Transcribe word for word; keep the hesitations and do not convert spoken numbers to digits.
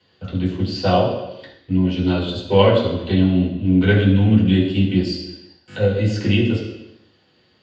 de futsal no ginásio de esportes, onde tem um, um grande número de equipes uh, inscritas.